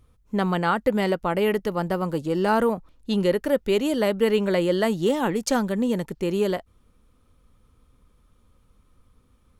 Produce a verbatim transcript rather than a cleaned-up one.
நம்ம நாட்டு மேல படையெடுத்து வந்தவங்க எல்லாரும் இங்க இருக்குற பெரிய லைப்ரரிங்களை எல்லாம் ஏன் அழிச்சாங்கன்னு எனக்கு தெரியல.